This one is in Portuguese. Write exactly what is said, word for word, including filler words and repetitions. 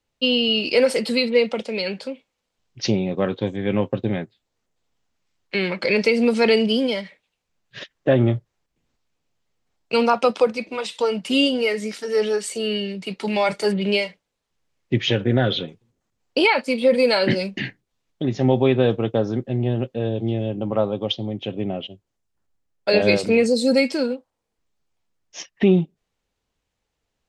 E eu não sei, tu vives em apartamento? Sim, agora estou a viver no apartamento. Hum, ok. Não tens uma varandinha? Tenho. Não dá para pôr tipo umas plantinhas e fazer assim, tipo uma hortazinha? Tipo jardinagem. E yeah, tipo jardinagem. Olha, isso é uma boa ideia, por acaso. A minha, a minha namorada gosta muito de jardinagem. Olha, vês, Ahm, tinhas ajuda e tudo. sim,